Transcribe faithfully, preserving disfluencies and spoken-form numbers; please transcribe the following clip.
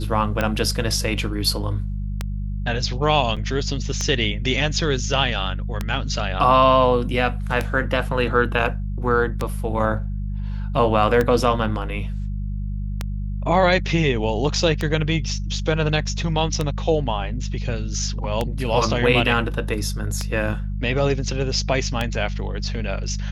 is wrong, but I'm just going to say Jerusalem. That is wrong. Jerusalem's the city. The answer is Zion, or Mount Zion. Oh, yep. I've heard definitely heard that word before. Oh, well, there goes all my money. R I P Well, it looks like you're going to be spending the next two months in the coal mines because, well, you lost all your money. Way down to the basements, yeah. Maybe I'll even consider the spice mines afterwards. Who knows?